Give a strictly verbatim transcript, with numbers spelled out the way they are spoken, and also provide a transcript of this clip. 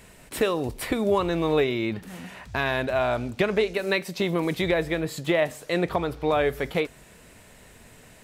Till two one in the lead. Mm-hmm. And um, gonna be get the next achievement, which you guys are gonna suggest in the comments below for Kate.